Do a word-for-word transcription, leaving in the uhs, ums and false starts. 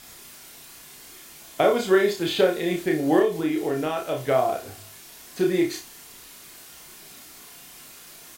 I was raised to shun anything worldly or not of God. To the extent